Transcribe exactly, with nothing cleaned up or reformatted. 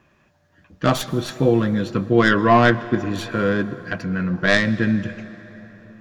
Dusk was falling as the boy arrived with his herd at an abandoned